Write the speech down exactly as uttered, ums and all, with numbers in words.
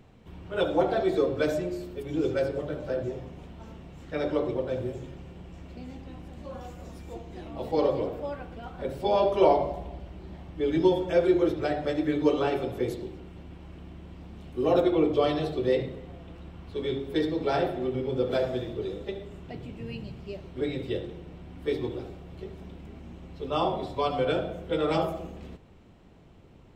Madam, what time is your blessings? If you do the blessing, what time time here? ten o'clock is what time here? Or four o'clock? Four o'clock. At four o'clock, we'll remove everybody's black magic. We'll go live on Facebook. A lot of people will join us today. So we'll Facebook live, we will remove the black magic today, okay? But you're doing it here. Doing it here. Facebook live. Okay? So now it's gone, madam. Turn around.